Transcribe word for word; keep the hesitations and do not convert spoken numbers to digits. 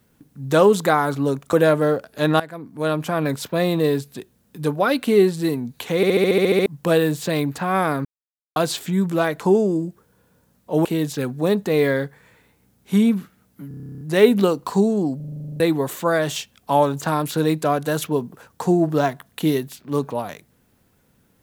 those guys looked whatever. And like I'm, what I'm trying to explain is the, the white kids didn't care, but at the same time, us few black cool or kids that went there, he they looked cool. They were fresh all the time, so they thought that's what cool black kids look like.